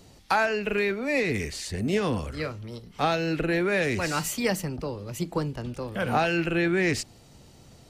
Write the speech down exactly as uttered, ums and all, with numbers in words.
Al revés, señor. Dios mío. Al revés. Bueno, así hacen todo, así cuentan todo. Claro. Al revés.